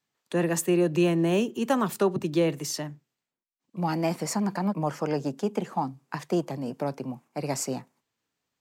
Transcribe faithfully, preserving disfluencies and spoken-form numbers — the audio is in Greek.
Το εργαστήριο ντι εν έι ήταν αυτό που την κέρδισε. Μου ανέθεσαν να κάνω μορφολογική τριχών. Αυτή ήταν η πρώτη μου εργασία.